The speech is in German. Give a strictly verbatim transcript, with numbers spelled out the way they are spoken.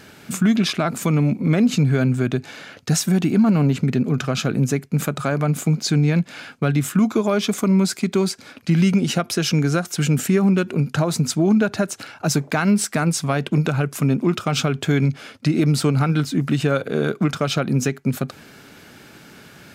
Flügelschlag von einem Männchen hören würde, das würde immer noch nicht mit den Ultraschall-Insektenvertreibern funktionieren, weil die Fluggeräusche von Moskitos, die liegen, ich habe es ja schon gesagt, zwischen vierhundert und eintausendzweihundert Hertz, also ganz, ganz weit unterhalb von den Ultraschalltönen, die eben so ein handelsüblicher äh, Ultraschall-Insektenvertreiber